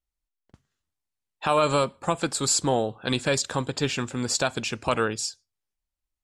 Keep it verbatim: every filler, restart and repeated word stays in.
However, profits were small and he faced competition from the Staffordshire Potteries.